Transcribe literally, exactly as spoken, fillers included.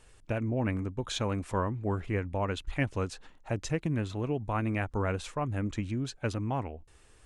That morning, the bookselling firm where he had bought his pamphlets had taken his little binding apparatus from him to use as a model.